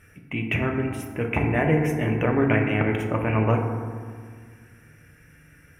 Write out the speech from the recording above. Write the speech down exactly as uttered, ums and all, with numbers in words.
It determines the kinetics and thermodynamics of an electron.